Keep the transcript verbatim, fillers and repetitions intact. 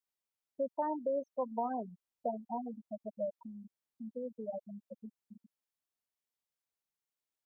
The fan base for Barnes stand only because of their team's enthusiasm for this team.